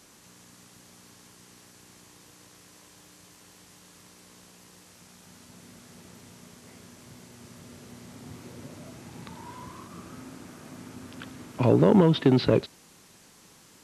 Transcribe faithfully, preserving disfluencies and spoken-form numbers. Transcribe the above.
Although most insects